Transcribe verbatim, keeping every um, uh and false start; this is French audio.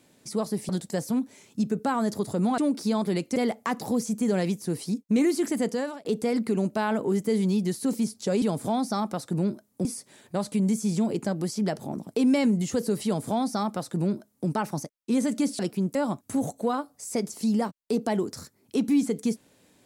L'histoire se finit de toute façon, il peut pas en être autrement, qui hante le lecteur, telle atrocité dans la vie de Sophie. Mais le succès de cette œuvre est tel que l'on parle aux États-Unis de Sophie's Choice, en France, hein, parce que bon, on lorsqu'une décision est impossible à prendre. Et même du choix de Sophie en France, hein, parce que bon, on parle français. Il y a cette question avec une peur, pourquoi cette fille-là et pas l'autre? Et puis cette question